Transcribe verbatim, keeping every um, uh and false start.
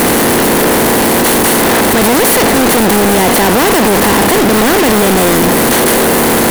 Majalisar Ɗinkin Duniya ta ba da doka a kan ɗumamar yanayi.